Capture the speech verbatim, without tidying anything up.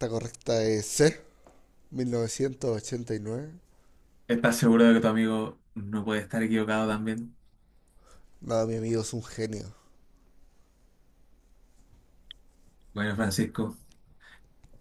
respuesta correcta es C, mil novecientos ochenta y nueve. ¿Estás seguro de que tu amigo no puede estar equivocado también? No, mi amigo es un genio. Bueno, Francisco.